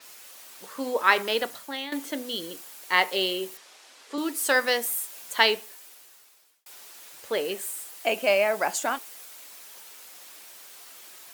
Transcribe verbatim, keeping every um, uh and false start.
who I made a plan to meet at a food service type place. A K A a restaurant?